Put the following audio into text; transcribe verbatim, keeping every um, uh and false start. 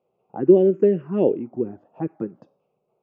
I don't understand how it could have happened.